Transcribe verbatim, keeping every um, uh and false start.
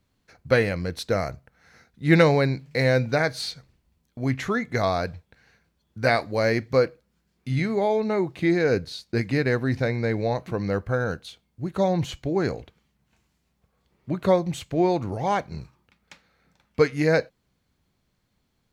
Bam, it's done. You know, and and that's, we treat God that way, but you all know kids that get everything they want from their parents. We call them spoiled. We call them spoiled rotten. But yet,